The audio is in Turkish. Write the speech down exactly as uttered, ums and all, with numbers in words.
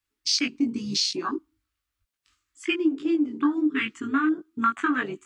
şekli değişiyor. Senin kendi doğum haritana natal harita